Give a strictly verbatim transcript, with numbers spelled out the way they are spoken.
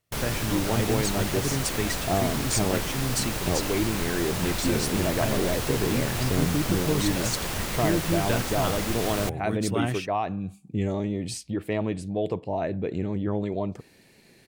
one boy in like this um, kind of like uh, waiting area of mixing, and then I got my wife over there, so you know, you're just trying to balance out, like you don't want to have anybody forgotten, you know, and you're just, your family just multiplied, but you know, you're only one person.